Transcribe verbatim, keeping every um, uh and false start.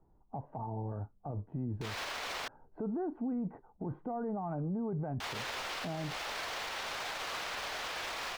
a follower of Jesus. So this week, we're starting on a new adventure. And